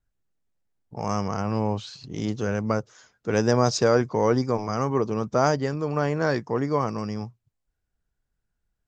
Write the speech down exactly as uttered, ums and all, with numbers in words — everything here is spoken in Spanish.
Oh, mano, sí, tú eres, ba- tú eres demasiado alcohólico, mano, pero tú no estás yendo a una vaina de alcohólicos anónimos.